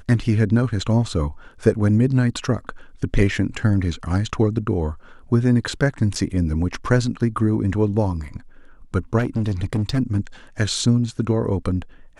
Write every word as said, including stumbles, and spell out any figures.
And he had noticed also that when midnight struck, the patient turned his eyes toward the door with an expectancy in them which presently grew into a longing, but brightened into contentment as soon as the door opened